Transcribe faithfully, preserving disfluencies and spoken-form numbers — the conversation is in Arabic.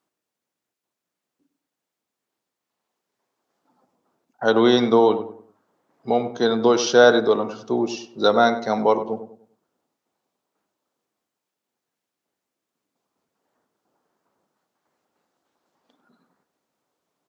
حلوين دول. ممكن الضوء الشارد ولا مشفتوش زمان كان برضو.